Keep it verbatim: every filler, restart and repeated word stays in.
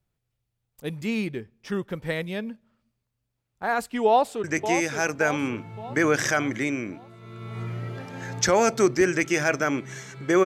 Indeed, true companion, I ask you also देखि हरदम बेवखम लिन छवा तो दिल देखि हरदम बेव